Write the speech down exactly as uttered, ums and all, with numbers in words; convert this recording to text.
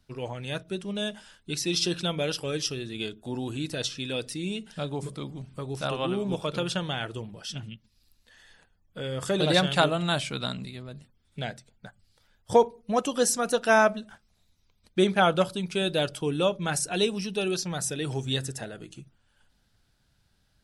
روحانیت بدونه، یک سری شکل هم براش قائل شده دیگه، گروهی، تشکیلاتی و گفتگو و گفتگو مخاطبش هم مردم باشن. خیلی ولی هم کلان نشدن دیگه، ولی نه دیگه نه. خب ما تو قسمت قبل به این پرداختیم که در طلاب مسئله وجود داره به اسم مسئله هویت طلبگی.